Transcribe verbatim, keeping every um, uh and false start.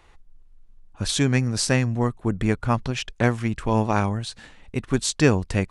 Assuming the same work would be accomplished every twelve hours, it would still take